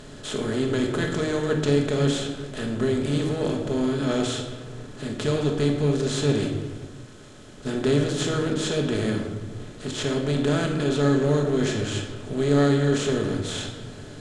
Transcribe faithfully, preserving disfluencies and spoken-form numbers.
So he may quickly overtake us and bring evil upon us and kill the people of the city. Then David's servant said to him, It shall be done as our Lord wishes. We are your servants.